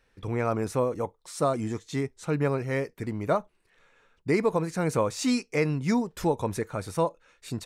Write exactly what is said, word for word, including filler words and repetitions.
동행하면서 역사 유적지 설명을 해드립니다. 네이버 검색창에서 씨엔유 투어 검색하셔서 신청